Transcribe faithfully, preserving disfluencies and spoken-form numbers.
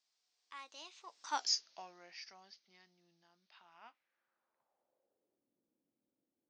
Are there food courts or restaurants near Yunnan Park?